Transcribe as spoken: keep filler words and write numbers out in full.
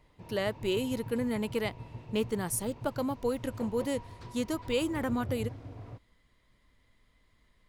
பேய் இருக்குன்னு நினைக்கிறேன். நேத்து நான் சைட் பக்கமா போயிட்டு இருக்கும்போது ஏதோ பேய் நடமாட்டம் இருக்கு.